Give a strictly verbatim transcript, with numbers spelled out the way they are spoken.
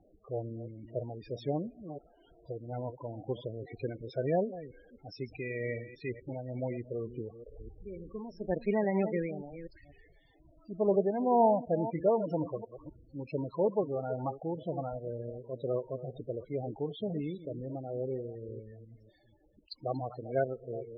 con formalización, terminamos con cursos de gestión empresarial, así que sí, un año muy productivo. Bien, ¿cómo se perfila el año que viene? Y por lo que tenemos planificado, mucho mejor. Mucho mejor porque van a haber más cursos, van a haber otro, otras tipologías en cursos y también van a haber, eh, vamos a generar... Eh,